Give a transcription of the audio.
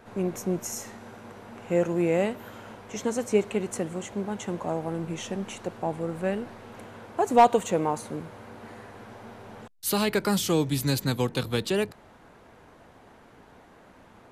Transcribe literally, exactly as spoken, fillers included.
nic, nic հեռու է, ճիշտ ասած երգերից էլ ոչ մի բան չեմ կարողանում հիշել, չի տպավորվել, բայց վատով չեմ ասում։ Սա հայկական շոու բիզնեսն է, որտեղ վեճերը